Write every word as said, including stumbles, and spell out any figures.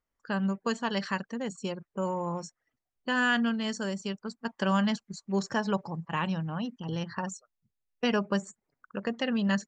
buscando pues alejarte de ciertos cánones o de ciertos patrones, pues buscas lo contrario, ¿no? Y te alejas, pero pues creo que terminas